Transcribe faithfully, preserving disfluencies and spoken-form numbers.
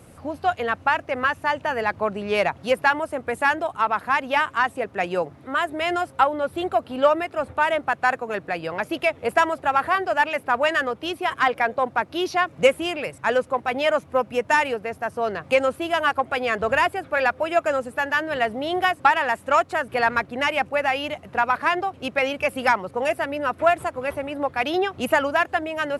justo en la parte más alta de la cordillera y estamos empezando a bajar ya hacia el Playón, más o menos a unos cinco kilómetros para empatar con el Playón. Así que estamos trabajando, darle esta buena noticia al Cantón Paquisha, decirles a los compañeros propietarios de esta zona que nos sigan acompañando. Gracias por el apoyo que nos están dando en las mingas para las trochas, que la maquinaria pueda ir trabajando y pedir que sigamos con esa misma fuerza, con ese mismo cariño y saludar también a nuestros